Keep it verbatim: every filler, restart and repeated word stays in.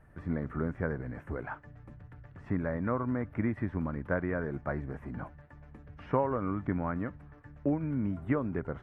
sin la influencia de Venezuela, sin la enorme crisis humanitaria del país vecino. Solo en el último año, un millón de personas